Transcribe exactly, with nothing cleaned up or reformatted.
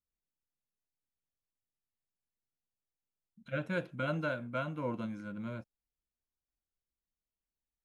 Evet evet, ben de ben de oradan izledim, evet.